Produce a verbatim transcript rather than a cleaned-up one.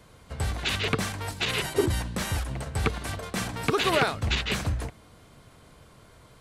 Look around!